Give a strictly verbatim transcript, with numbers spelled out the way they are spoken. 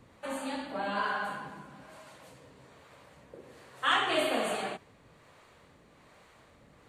Questãozinha quatro. A questãozinha